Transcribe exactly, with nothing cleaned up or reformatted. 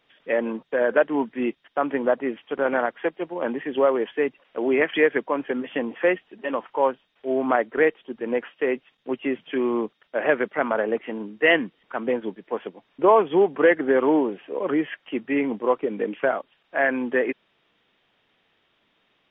And uh, that will be something that is totally unacceptable. And this is why we have said we have to have a confirmation first. Then, of course, we'll migrate to the next stage, which is to uh, have a primary election. Then campaigns will be possible. Those who break the rules risk being broken themselves. And uh,